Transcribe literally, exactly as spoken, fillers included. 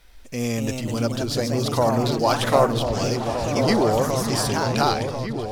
And if you went up to the Saint Louis Cardinals and watched Cardinals play, you wore a suit and tie.